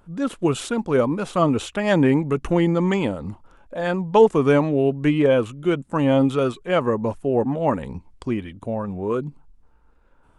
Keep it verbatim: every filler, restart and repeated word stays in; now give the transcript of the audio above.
This was simply a misunderstanding between the men, and both of them will be as good friends as ever before morning," pleaded Cornwood.